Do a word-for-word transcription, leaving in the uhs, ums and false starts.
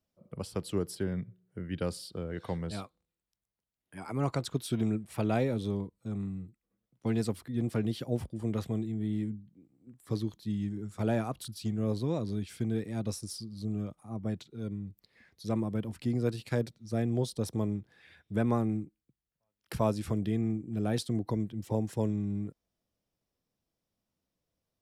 was dazu erzählen, wie das äh, gekommen ist. Ja. Ja, einmal noch ganz kurz zu dem Verleih. Also ähm, wollen jetzt auf jeden Fall nicht aufrufen, dass man irgendwie versucht, die Verleiher abzuziehen oder so. Also ich finde eher, dass es so eine Arbeit, ähm, Zusammenarbeit auf Gegenseitigkeit sein muss, dass man, wenn man quasi von denen eine Leistung bekommt in Form von